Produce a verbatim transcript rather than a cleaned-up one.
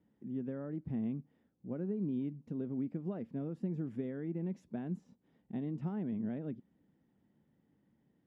they're already paying. What do they need to live a week of life? Now, those things are varied in expense and in timing, right? Like,